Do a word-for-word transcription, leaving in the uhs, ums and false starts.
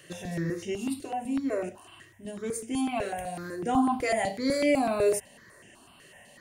Je, j'ai juste envie euh, de rester euh, dans mon canapé, euh,